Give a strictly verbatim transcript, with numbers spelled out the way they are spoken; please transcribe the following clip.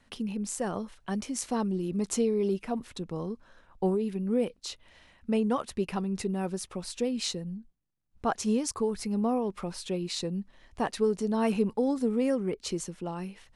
making himself and his family materially comfortable, or even rich, may not be coming to nervous prostration, but he is courting a moral prostration that will deny him all the real riches of life,